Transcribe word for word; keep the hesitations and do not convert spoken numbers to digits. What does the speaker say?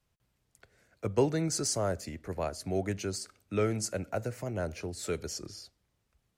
A building society provides mortgages, loans and other financial services.